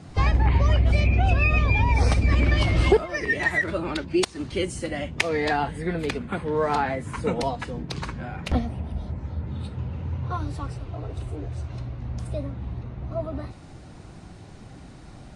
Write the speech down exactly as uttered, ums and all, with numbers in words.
Oh yeah, I really want to beat some kids today. Oh yeah, it's gonna make them cry. It's so awesome. Yeah. Oh, this awesome. I want to see this. Let's get them. Over back.